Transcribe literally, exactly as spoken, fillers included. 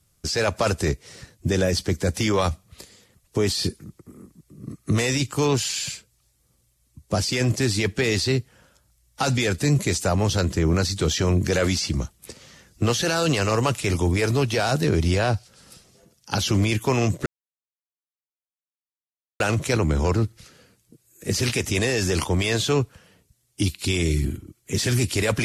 tercera parte de la expectativa, pues médicos, pacientes y E P S advierten que estamos ante una situación gravísima. ¿No será, doña Norma, que el gobierno ya debería asumir con un plan que a lo mejor es el que tiene desde el comienzo y que es el que quiere aplicar